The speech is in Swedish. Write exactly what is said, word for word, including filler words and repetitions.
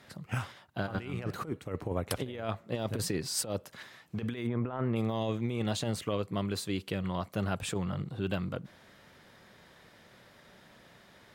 Liksom. Ja. Ja, det är helt sjukt vad det påverkar. Ja, ja, precis. Så att det blir ju en blandning av mina känslor av att man blir sviken och att den här personen, hur den